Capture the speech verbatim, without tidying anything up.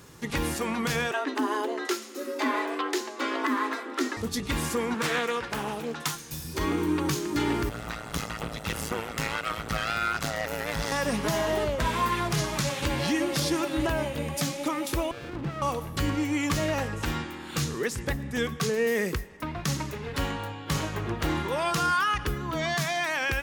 You get so mad about it. Don't you get so mad about it. Don't you get so mad about it. You should learn to control your feelings respectively.